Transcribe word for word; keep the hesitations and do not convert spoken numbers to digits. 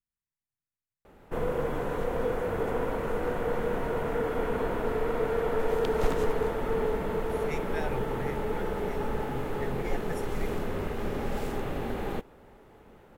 Sí, claro, por ejemplo, el, el viernes se escribe.